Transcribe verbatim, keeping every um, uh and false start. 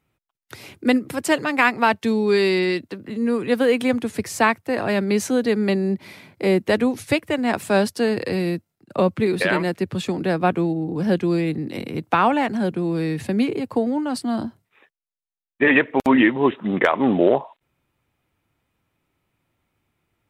Men fortæl mig en gang, var du, øh, nu, jeg ved ikke lige, om du fik sagt det, og jeg missede det, men øh, da du fik den her første øh, oplevelse, ja. den her depression der, var du, havde du en, et bagland, havde du øh, familie, kone og sådan noget? Ja, jeg boede hjemme hos min gamle mor.